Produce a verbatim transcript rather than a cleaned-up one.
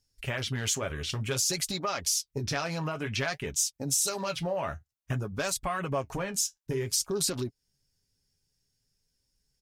Cashmere sweaters from just sixty bucks, Italian leather jackets, and so much more. And the best part about Quince, they exclusively